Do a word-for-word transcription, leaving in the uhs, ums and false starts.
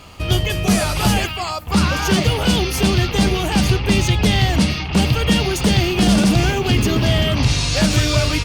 Looking for a life of fire. I should go home so that then we'll have some peace again. But for now we're staying out of her way till then. Everywhere we